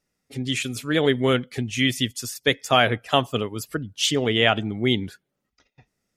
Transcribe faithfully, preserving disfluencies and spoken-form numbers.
conditions really weren't conducive to spectator comfort. It was pretty chilly out in the wind.